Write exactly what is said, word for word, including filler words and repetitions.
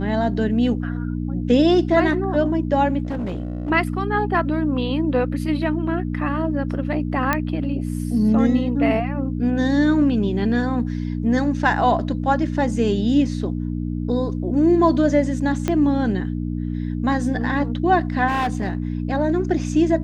Ela dormiu, deita Mas na não- cama e dorme também. Mas quando ela tá dormindo, eu preciso de arrumar a casa, aproveitar aquele soninho Não, dela. não, menina, não, não fa... Ó, tu pode fazer isso u- uma ou duas vezes na semana, mas a Uhum. tua casa, ela não precisa